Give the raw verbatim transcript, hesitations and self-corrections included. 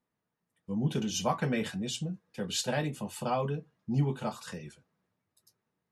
We moeten de zwakke mechanismen ter bestrijding van fraude nieuwe kracht geven.